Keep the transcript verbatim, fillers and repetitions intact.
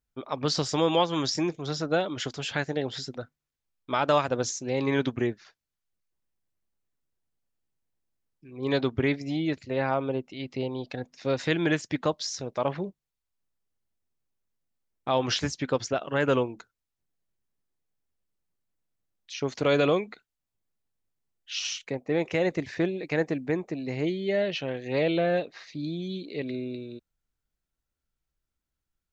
بص اصل أنا معظم الممثلين في المسلسل ده ما شفتهمش حاجه تانية غير المسلسل ده، ما عدا واحده بس اللي هي نينا دوبريف. نينا دوبريف دي تلاقيها عملت ايه تاني، كانت في فيلم ليسبي كابس تعرفه؟ او مش ليسبي كابس، لا رايدا لونج. شفت رايدا لونج؟ ش- كانت تقريبا كانت الفيلم، كانت البنت اللي هي شغاله في